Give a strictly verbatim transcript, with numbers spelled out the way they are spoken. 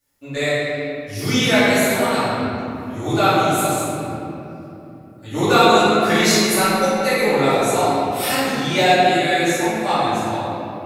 근데 유일하게 살아남은 요담이 있었습니다. 요담은 그 신상 꼭대기에 올라가서 한 이야기를 선포하면서